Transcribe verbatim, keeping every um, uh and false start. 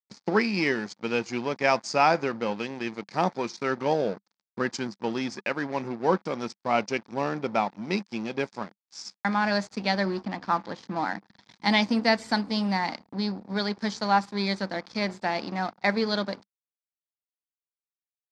three years, but as you look outside their building, they've accomplished their goal. Richens believes everyone who worked on this project learned about making a difference. Our motto is together we can accomplish more. And I think that's something that we really pushed the last three years with our kids, that, you know, every little bit